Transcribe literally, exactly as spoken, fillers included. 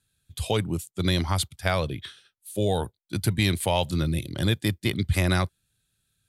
toyed with the name hospitality for to be involved in the name, and it, it didn't pan out.